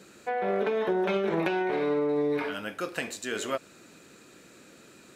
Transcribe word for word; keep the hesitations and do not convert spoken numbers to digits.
And a good thing to do as well